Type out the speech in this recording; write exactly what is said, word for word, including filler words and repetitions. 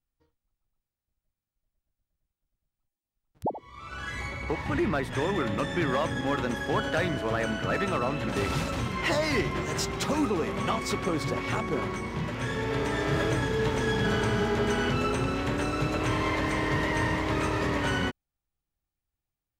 Hopefully my store will not be robbed more than four times while I am driving around today. Hey! That's totally not supposed to happen!